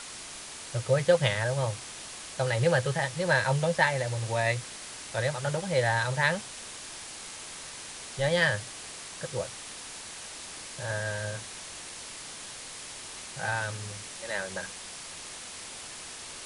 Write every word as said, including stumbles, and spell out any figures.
Rồi cuối chốt hạ đúng không? Câu này nếu mà tôi thắng, nếu mà ông đoán sai là mình què, còn nếu mà ông đoán đúng thì là ông thắng. Nhớ nha. Kết quả à, à, cái nào nè.